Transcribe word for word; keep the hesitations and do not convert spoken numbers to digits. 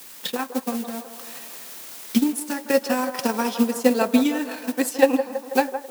schlafen konnte. Dienstag der Tag, da war ich ein bisschen labil, ein bisschen... Ne?